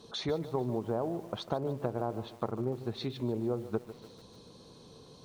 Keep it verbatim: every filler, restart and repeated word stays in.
Les seccions del museu estan integrades per més de sis milions de